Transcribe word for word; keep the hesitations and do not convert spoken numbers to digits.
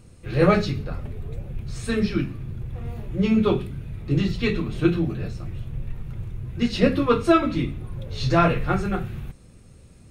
레바직다 심슈 닝도 딘디스케투 소투고 됐어 니 제투버 짬기 시다레 간스나